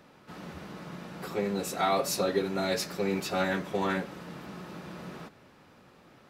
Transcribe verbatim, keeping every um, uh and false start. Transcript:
Clean this out so I get a nice clean tie-in point.